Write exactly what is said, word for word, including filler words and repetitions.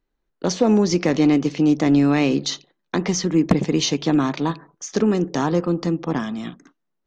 La sua musica viene definita New Age, anche se lui preferisce chiamarla strumentale contemporanea.